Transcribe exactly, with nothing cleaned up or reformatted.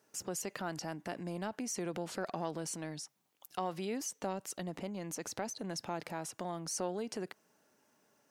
Explicit content that may not be suitable for all listeners. All views, thoughts, and opinions expressed in this podcast belong solely to the